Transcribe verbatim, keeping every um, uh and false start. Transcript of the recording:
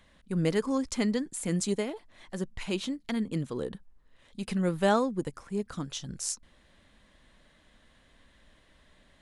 Your medical attendant sends you there as a patient and an invalid. You can revel with a clear conscience.